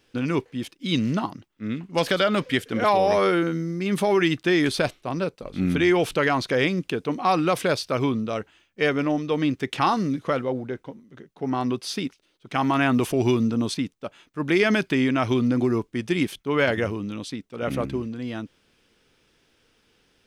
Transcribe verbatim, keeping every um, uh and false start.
en uppgift innan. Mm. Vad ska den uppgiften bestå? Ja, min favorit är ju sättandet. Alltså. Mm. För det är ofta ganska enkelt. De allra flesta hundar, även om de inte kan själva ordet kommandot sitt, så kan man ändå få hunden att sitta. Problemet är ju när hunden går upp i drift, då vägrar hunden att sitta. Därför mm. att hunden egentligen